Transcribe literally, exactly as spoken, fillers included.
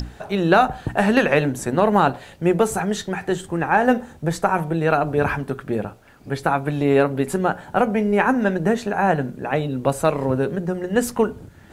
الا اهل العلم سي نورمال، مي بصح مش محتاج تكون عالم باش تعرف باللي ربي رحمته كبيره، باش تعرف باللي ربي تسمى ربي النعم ما مدهاش العالم، العين البصر مدهم للناس كل.